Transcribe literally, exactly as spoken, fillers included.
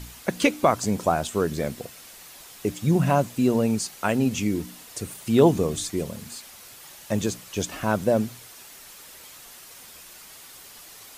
A kickboxing class, for example. If you have feelings, I need you to feel those feelings and just, just have them.